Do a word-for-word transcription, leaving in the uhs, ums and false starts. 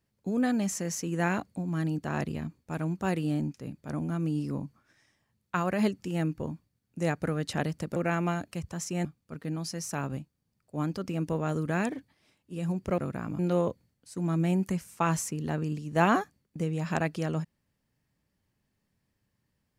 una necesidad humanitaria para un pariente, para un amigo, ahora es el tiempo de aprovechar este programa que está haciendo, porque no se sabe cuánto tiempo va a durar y es un programa sumamente fácil, la habilidad de viajar aquí a los